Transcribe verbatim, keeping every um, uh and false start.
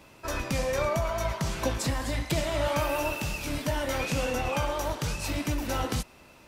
꼭 찾을게요. 기다려줘요. 지금 거기